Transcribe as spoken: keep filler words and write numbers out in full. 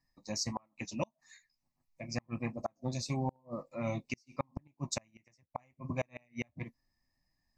जैसे मान के चलो एग्जांपल पे बता देता हूँ, जैसे वो आ, किसी कंपनी को चाहिए, जैसे पाइप वगैरह है या फिर